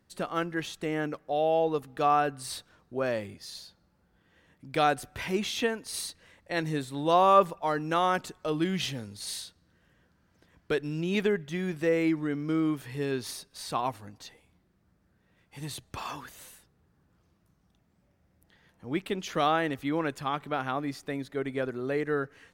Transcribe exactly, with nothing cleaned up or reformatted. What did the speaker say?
to understand all of God's ways. God's patience and His love are not illusions, but neither do they remove His sovereignty. It is both. And we can try, and if you want to talk about how these things go together later,